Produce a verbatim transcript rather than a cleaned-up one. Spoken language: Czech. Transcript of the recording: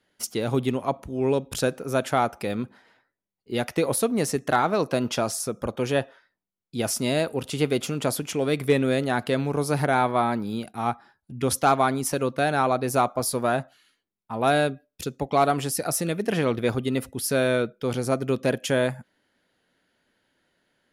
hodinu a půl před začátkem. Jak ty osobně si trávil ten čas, protože jasně, určitě většinu času člověk věnuje nějakému rozehrávání a dostávání se do té nálady zápasové, ale předpokládám, že si asi nevydržel dvě hodiny v kuse to řezat do terče.